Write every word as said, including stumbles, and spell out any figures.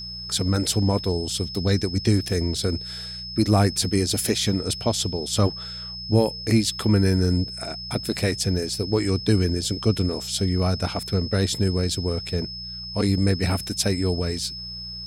some mental models of the way that we do things, and we'd like to be as efficient as possible. So what he's coming in and advocating is that what you're doing isn't good enough. So you either have to embrace new ways of working, or you maybe have to take your ways